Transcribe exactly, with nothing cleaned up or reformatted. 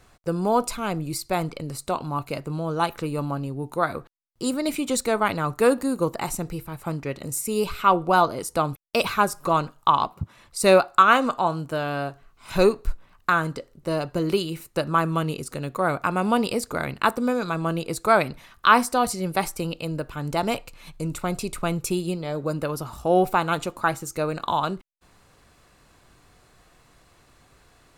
The more time you spend in the stock market, the more likely your money will grow. Even if you just go right now, go Google the S and P five hundred and see how well it's done. It has gone up. So I'm on the hope and the belief that my money is going to grow, and my money is growing. At the moment, my money is growing. I started investing in the pandemic in twenty twenty, you know, when there was a whole financial crisis going on.